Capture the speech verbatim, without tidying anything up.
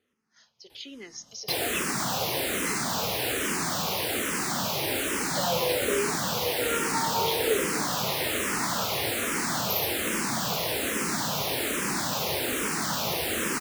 The genus is especially